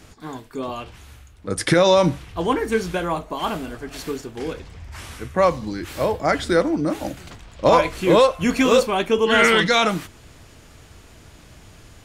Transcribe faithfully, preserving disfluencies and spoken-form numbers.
Oh god. Let's kill him. I wonder if there's a Bedrock bottom then, or if it just goes to void. It probably. Oh, actually, I don't know. Oh, right, oh you kill oh, this one. I killed the last one. I got him.